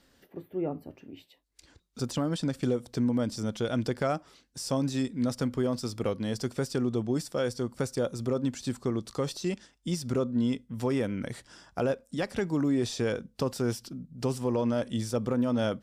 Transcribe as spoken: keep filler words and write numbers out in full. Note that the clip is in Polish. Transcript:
frustrujące oczywiście. Zatrzymajmy się na chwilę w tym momencie, znaczy M T K sądzi następujące zbrodnie. Jest to kwestia ludobójstwa, jest to kwestia zbrodni przeciwko ludzkości i zbrodni wojennych. Ale jak reguluje się to, co jest dozwolone i zabronione